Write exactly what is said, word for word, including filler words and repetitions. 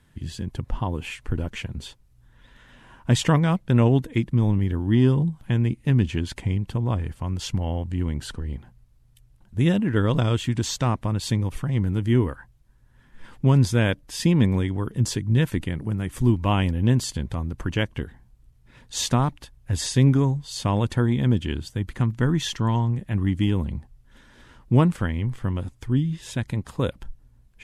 He's into polished productions. I strung up an old eight millimeter reel, and the images came to life on the small viewing screen. The editor allows you to stop on a single frame in the viewer. Ones that seemingly were insignificant when they flew by in an instant on the projector. Stopped as single, solitary images, they become very strong and revealing. One frame from a three-second clip